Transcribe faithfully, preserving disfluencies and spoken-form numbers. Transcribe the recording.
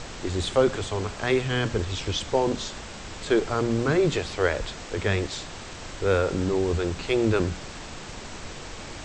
is his focus on Ahab and his response to a major threat against the northern kingdom.